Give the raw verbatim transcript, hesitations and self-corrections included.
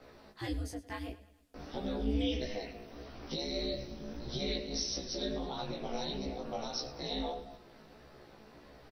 हल हो सकता है। हमें उम्मीद है कि ये इस सिलसिले में हम आगे बढ़ाएंगे और बढ़ा सकते हैं। और